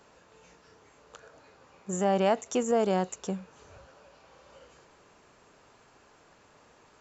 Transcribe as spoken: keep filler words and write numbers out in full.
зарядки зарядки